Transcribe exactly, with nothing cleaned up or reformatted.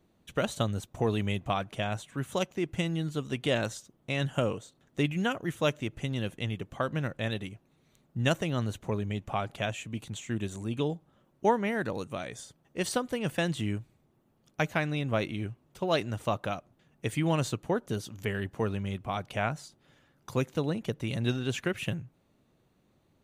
expressed on this poorly made podcast reflect the opinions of the guest and host. They do not reflect the opinion of any department or entity. Nothing on this poorly made podcast should be construed as legal or marital advice. If something offends you, I kindly invite you to lighten the fuck up. If you want to support this very poorly made podcast, click the link at the end of the description.